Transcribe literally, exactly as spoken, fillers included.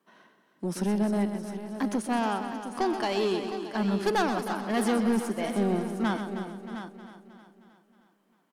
もうそれがね、あとさ、今回あの普段はさラジオブースで、うん、まあ